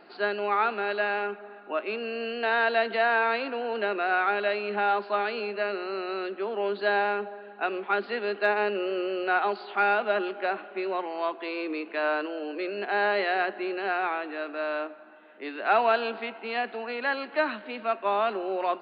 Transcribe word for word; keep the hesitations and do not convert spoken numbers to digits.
أحسن عملا وإنا لجاعلون ما عليها صعيدا جرزا أم حسبت أن أصحاب الكهف والرقيم كانوا من آياتنا عجبا إذ أوى الفتية إلى الكهف فقالوا رب